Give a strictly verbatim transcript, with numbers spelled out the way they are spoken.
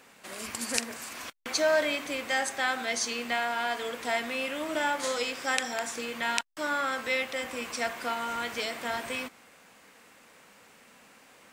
चोरी थी दस्ता मशीना रुड़था मी रूड़ा वो इखर हसीना बेट थी छक्का जेता थी